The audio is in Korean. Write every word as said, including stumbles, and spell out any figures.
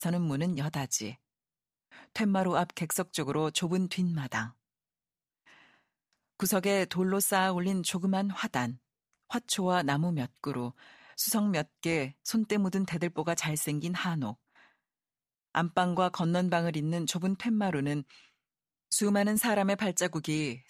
서는 문은 여닫이. 툇마루 앞 객석 쪽으로 좁은 뒷마당. 구석에 돌로 쌓아 올린 조그만 화단, 화초와 나무 몇 그루, 수석 몇 개, 손때 묻은 대들보가 잘생긴 한옥. 안방과 건넌방을 잇는 좁은 툇마루는 수많은 사람의 발자국이